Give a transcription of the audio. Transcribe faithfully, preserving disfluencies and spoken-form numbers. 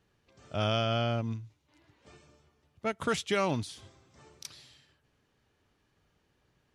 Um, about Chris Jones.